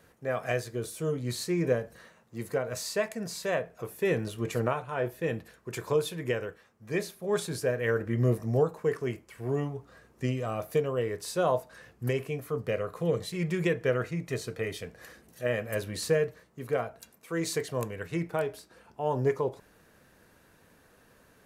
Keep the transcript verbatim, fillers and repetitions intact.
Now, as it goes through, you see that you've got a second set of fins, which are not hive finned, which are closer together. This forces that air to be moved more quickly through the uh, fin array itself, making for better cooling. So you do get better heat dissipation. And as we said, you've got three six millimeter heat pipes, all nickel.